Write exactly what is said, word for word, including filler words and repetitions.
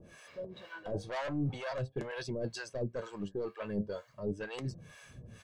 Es van enviar les primeres imatges d'alta resolució del planeta, els anells